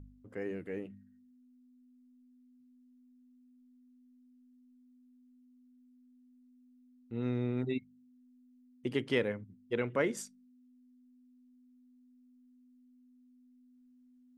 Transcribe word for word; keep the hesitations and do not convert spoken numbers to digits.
Ok, ok. Mm, ¿y, y qué quiere? ¿Quiere un país?